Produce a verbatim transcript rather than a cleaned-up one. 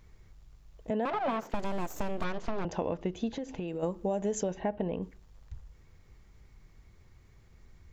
Another mouse got a lesson dancing on top of the teacher's table while this was happening.